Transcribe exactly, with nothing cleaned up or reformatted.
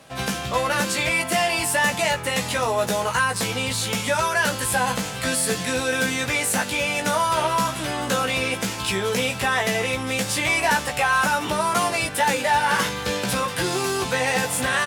同じ手に下げて今日はどの味にしようなんてさ、くすぐる指先の温度に急に帰り道が宝物みたいだ。特別な